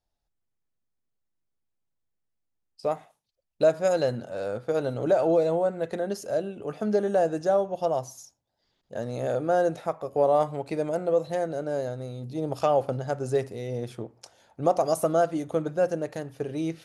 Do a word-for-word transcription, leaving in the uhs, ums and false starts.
صح. لا فعلًا آآ فعلًا ولأ هو هو إن كنا نسأل والحمد لله إذا جاوبوا خلاص، يعني آه، ما نتحقق وراهم وكذا، مع إنه بعض الأحيان أنا يعني يجيني مخاوف إن هذا زيت إيش، والمطعم أصلًا ما في يكون بالذات إنه كان في الريف.